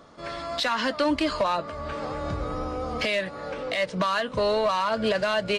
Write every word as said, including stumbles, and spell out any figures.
चाहतों के ख्वाब, फिर एतबार को आग लगा दे।